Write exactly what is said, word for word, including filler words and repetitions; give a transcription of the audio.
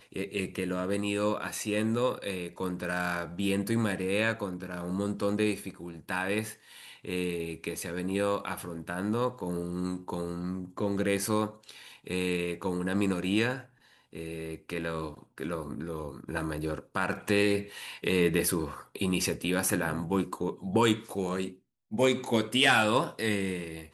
eh, eh, que lo ha venido haciendo eh, contra viento y marea, contra un montón de dificultades eh, que se ha venido afrontando con un, con un Congreso eh, con una minoría. eh, que, lo, que lo- lo- la mayor parte eh, de sus iniciativas se la han boico- boico- boicoteado. eh,